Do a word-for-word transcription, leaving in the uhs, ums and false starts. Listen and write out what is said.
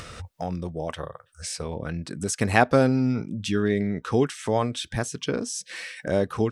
on the water. So, and this can happen during cold front passages. Uh, cold